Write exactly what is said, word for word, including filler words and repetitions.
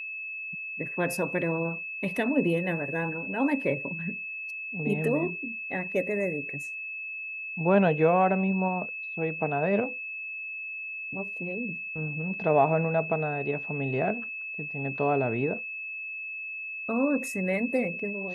de esfuerzo, pero está muy bien, la verdad, no, no me quejo. ¿Y Bien, tú bien. a qué te dedicas? Bueno, yo ahora mismo soy panadero. Ok, Ujú, trabajo en una panadería familiar que tiene toda la vida. oh, excelente, qué bueno.